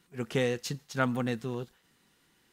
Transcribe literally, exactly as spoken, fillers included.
이렇게 지난번에도